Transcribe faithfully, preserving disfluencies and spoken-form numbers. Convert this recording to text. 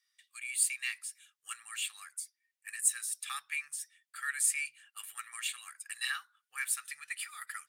Who do you see next? One Martial Arts. And it says toppings courtesy of One Martial Arts. And now we'll have something with a Q R code.